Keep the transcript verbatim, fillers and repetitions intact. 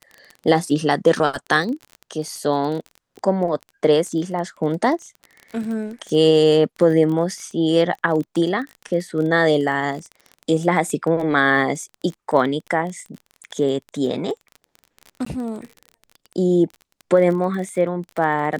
las islas de Roatán, que son como tres islas juntas, uh-huh. que podemos ir a Utila, que es una de las islas así como más icónicas que tiene. Uh-huh. Y podemos hacer un par